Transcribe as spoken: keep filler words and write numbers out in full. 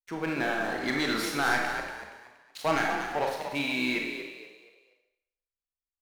شوف إن يميل الصناعة صنع فرص كثير